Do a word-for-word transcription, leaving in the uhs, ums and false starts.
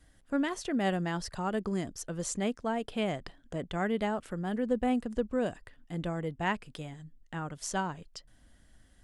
For Master Meadow Mouse caught a glimpse of a snake-like head that darted out from under the bank of the brook and darted back again, out of sight.